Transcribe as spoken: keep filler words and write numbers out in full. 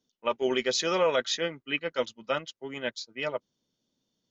La publicació de l'elecció implica que els votants puguin accedir a la